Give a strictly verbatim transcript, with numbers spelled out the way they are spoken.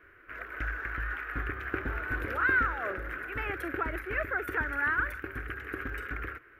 Wow! You made it through quite a few first time around.